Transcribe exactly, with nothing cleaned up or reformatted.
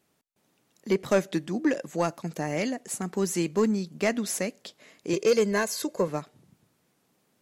L'épreuve de double voit quant à elle s'imposer Boni Gadusek et Helena Suková.